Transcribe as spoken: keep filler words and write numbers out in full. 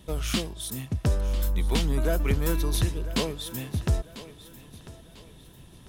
Пошел с ней, не помню, как приметил себе твой смех.